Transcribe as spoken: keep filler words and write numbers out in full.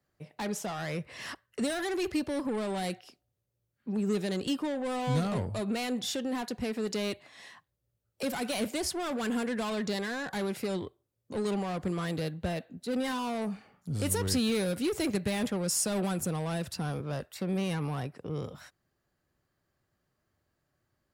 I'm sorry. There are going to be people who are like, we live in an equal world. No. A, a man shouldn't have to pay for the date. If I get, if this were a one hundred dollars dinner, I would feel a little more open-minded. But Danielle, this it's up weird. to you. If you think the banter was so once in a lifetime, but to me, I'm like, ugh.